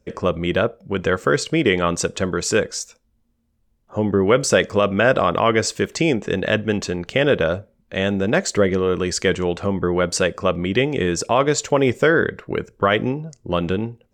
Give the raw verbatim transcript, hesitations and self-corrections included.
Club meetup with their first meeting on September sixth. Homebrew Website Club met on August fifteenth in Edmonton, Canada, and the next regularly scheduled Homebrew Website Club meeting is August twenty-third with Brighton, London,